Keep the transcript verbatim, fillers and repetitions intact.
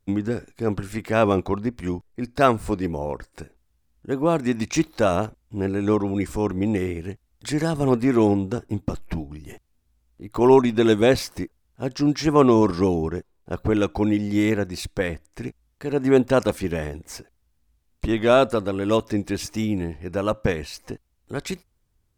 umida che amplificava ancor di più il tanfo di morte. Le guardie di città, nelle loro uniformi nere, giravano di ronda in pattuglie. I colori delle vesti aggiungevano orrore a quella conigliera di spettri che era diventata Firenze. Piegata dalle lotte intestine e dalla peste, la città